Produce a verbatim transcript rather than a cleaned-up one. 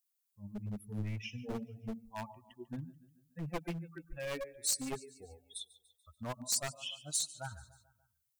From the information already imparted to them, they have been prepared to see a corpse, but not such as that.